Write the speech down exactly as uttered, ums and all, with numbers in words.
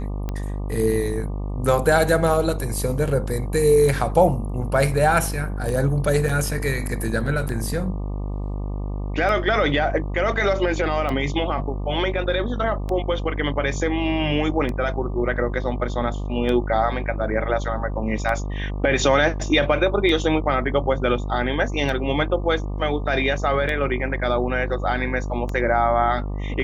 Eh, ¿no te ha llamado la atención de repente Japón, un país de Asia? ¿Hay algún país de Asia que, que te llame la atención? Claro, claro, ya creo que lo has mencionado ahora mismo, Japón. Me encantaría visitar Japón, pues porque me parece muy bonita la cultura, creo que son personas muy educadas, me encantaría relacionarme con esas personas y aparte porque yo soy muy fanático pues de los animes y en algún momento pues me gustaría saber el origen de cada uno de esos animes, cómo se graban y